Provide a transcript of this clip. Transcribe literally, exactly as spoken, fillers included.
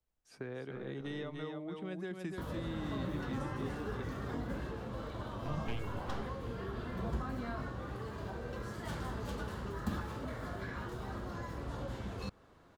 Sério, ele é o meu último exercício de, de física do treino. Sim.